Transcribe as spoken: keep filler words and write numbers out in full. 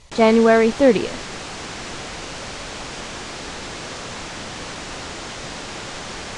January thirtieth.